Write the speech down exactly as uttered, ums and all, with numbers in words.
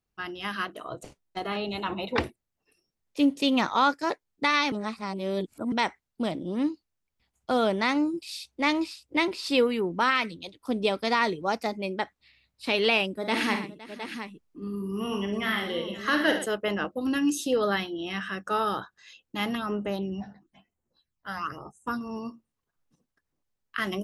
ประมาณเนี้ยค่ะเดี๋ยวจะได้แนะนำให้ถูกจริงๆอ่ะอ้อก็ได้เหมือนกันค่ะเนยต้องแบบเหมือนเออนั่งนั่งนั่งชิลอยู่บ้านอย่างเงี้ยคนเดียวก็ได้หรือว่าจะเน้นแบบใช้แรงก็ได้ก็ได้อืมงั้นง่ายเลยถ้าเกิดจะเป็นแบบพวกนั่งชิลอะไรอย่างเงี้ยค่ะก็แนะนำเป็นอ่าฟังอ่านหนัง